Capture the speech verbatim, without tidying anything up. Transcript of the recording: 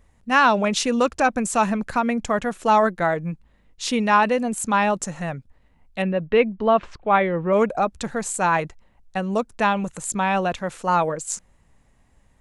Now, when she looked up and saw him coming toward her flower garden, she nodded and smiled to him, and the big bluff squire rode up to her side and looked down with a smile at her flowers.